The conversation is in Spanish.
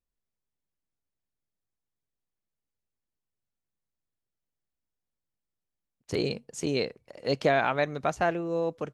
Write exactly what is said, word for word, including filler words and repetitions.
Sí, sí, es que a, a ver, me pasa algo